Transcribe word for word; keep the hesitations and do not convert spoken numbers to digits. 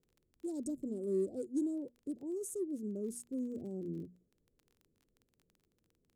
Yeah, definitely. Uh, you know, it honestly was mostly um